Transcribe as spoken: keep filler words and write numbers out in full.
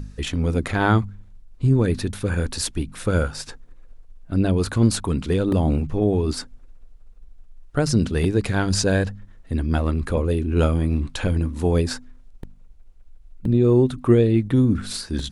with a cow, he waited for her to speak first, and there was consequently a long pause. Presently the cow said, in a melancholy, lowing tone of voice, "The old grey goose is